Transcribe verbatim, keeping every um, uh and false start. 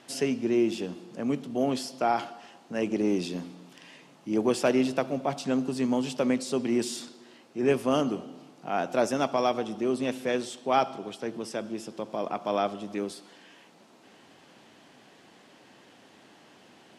Ser igreja, é muito bom estar na igreja, e eu gostaria de estar compartilhando com os irmãos justamente sobre isso, e levando, a, trazendo a palavra de Deus em Efésios quatro, gostaria que você abrisse a, tua, a palavra de Deus.